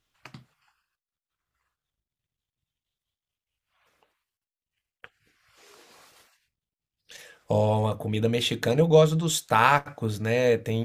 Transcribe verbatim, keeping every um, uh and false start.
Ó, uma comida mexicana eu gosto dos tacos, né? Tem